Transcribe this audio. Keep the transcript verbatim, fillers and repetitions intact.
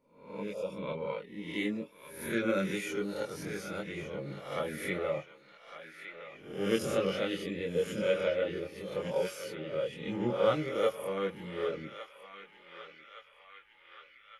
Die Sachen, aber den Film an sich stimmt, hat das ein bisschen hatte ich schon einen Fehler. Du willst es dann wahrscheinlich in den letzten drei Teilen dieser TikTok auszugleichen. In Rogue One, wie gesagt, war die, ähm,